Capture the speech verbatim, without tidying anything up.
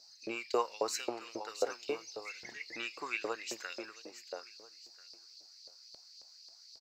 నీతో అవసరం ఉన్నంత వరకే నీకు విలువనిస్తా విలువనిస్తా